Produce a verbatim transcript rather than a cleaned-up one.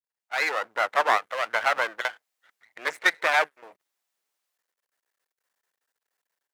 أيوه، ده طبعًا، طبعًا ده هبل ده، الناس تجتهد